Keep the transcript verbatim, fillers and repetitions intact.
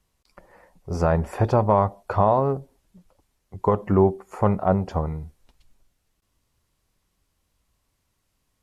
Sein Vetter war Carl Gottlob von Anton.